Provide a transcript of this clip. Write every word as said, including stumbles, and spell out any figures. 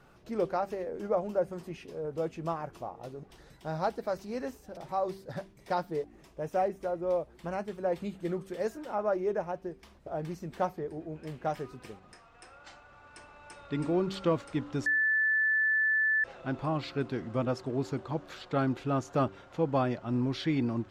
Kilo Kaffee über hundertfünfzig äh, deutsche Mark war. Also man hatte fast jedes Haus Kaffee. Das heißt also, man hatte vielleicht nicht genug zu essen, aber jeder hatte ein bisschen Kaffee, um, um Kaffee zu trinken. Den Grundstoff gibt es ein paar Schritte über das große Kopfsteinpflaster vorbei an Moscheen und